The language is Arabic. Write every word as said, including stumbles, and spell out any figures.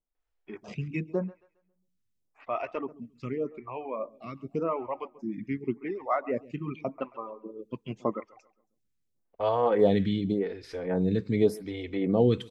تخين جدا. فقتله بطريقه ان هو قعده كده وربط ايديه ورجليه وقعد ياكله لحد ما بطنه انفجرت. اه يعني بي, بي يعني let me guess بي بيموت